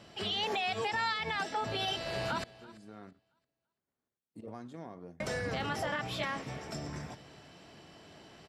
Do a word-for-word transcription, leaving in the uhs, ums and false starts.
Init, pero ano, tubig. Oh. Güzel. Yabancı mı abi? Ve masarap siya.